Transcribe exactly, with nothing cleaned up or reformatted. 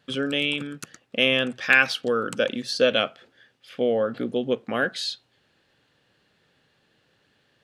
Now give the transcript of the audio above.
username and password that you set up for Google Bookmarks.